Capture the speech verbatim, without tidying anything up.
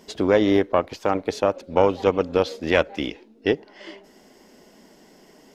हुआ ये पाकिस्तान के साथ बहुत ज़बरदस्त ज़्यादती है।